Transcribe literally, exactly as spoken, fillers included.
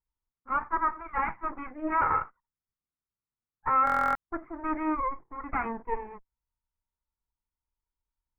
और सब अपनी लाइफ में बिजी है, कुछ मेरे स्कूल टाइम के लिए।